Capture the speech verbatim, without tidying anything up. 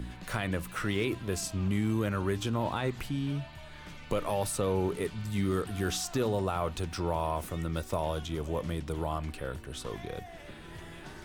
kind of create this new and original I P, but also it you're you're still allowed to draw from the mythology of what made the ROM character so good.